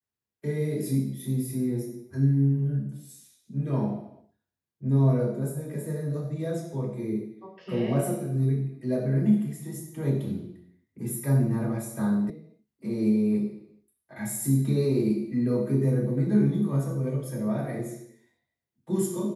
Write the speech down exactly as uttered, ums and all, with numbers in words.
Eh, sí, sí, sí. Es, mm, no, no, lo vas a tener que hacer en dos días porque como vas a Okey. tener, el problema es que esto es trekking, es caminar bastante. eh, Así que lo que te recomiendo, lo único que vas a poder observar es Cusco.